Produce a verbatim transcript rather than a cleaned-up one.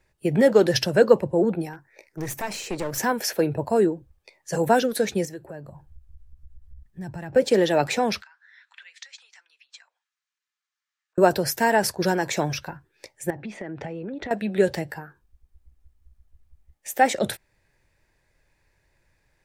Jednego deszczowego popołudnia, gdy Staś siedział sam w swoim pokoju, zauważył coś niezwykłego. Na parapecie leżała książka, której wcześniej tam nie widział. Była to stara, skórzana książka z napisem Tajemnicza biblioteka. Staś otworzył